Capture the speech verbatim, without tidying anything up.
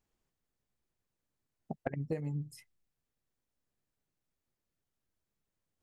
aparentemente.